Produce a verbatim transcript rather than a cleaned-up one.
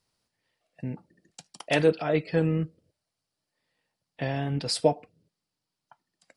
an edit icon, and a swap